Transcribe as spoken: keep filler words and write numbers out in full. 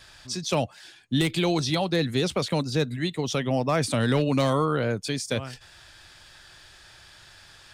Tu sais, l'éclosion d'Elvis, parce qu'on disait de lui qu'au secondaire, c'était un loner. Euh, tu sais, c'était... Ouais.